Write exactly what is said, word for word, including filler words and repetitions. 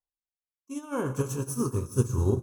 第二，这是自给自足，